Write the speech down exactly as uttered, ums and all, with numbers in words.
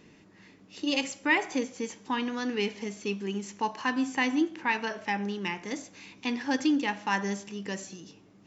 he expressed his disappointment with his siblings for publicising private family matters and hurting their father's legacy